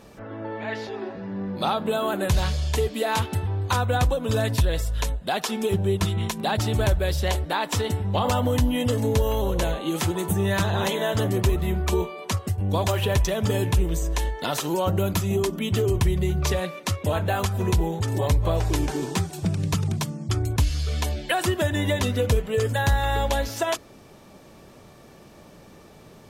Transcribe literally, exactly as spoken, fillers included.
Mabla wanana tebia abra bom lectures that you may be that you may be share that it mama munyu mu na yefuniti aina na me bedimpo kwakwa hwe ten bedrooms na so odon ti obi de obi ni nchen odan kulumo wampa kuludo Rasi beni je ni je bebre na one shot